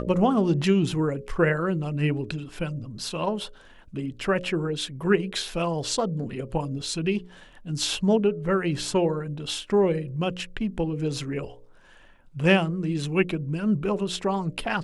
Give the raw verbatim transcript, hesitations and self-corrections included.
But while the Jews were at prayer and unable to defend themselves, the treacherous Greeks fell suddenly upon the city and smote it very sore and destroyed much people of Israel. Then these wicked men built a strong castle